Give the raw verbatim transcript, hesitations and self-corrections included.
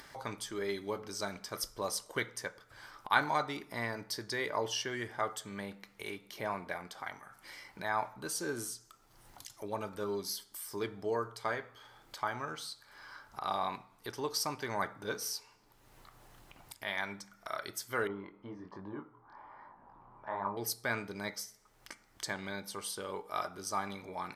Welcome to a Web Design Tuts Plus quick tip. I'm Adi, and today I'll show you how to make a countdown timer. Now this is one of those flipboard type timers. Um, it looks something like this, and uh, it's very easy to do, and we'll spend the next ten minutes or so uh, designing one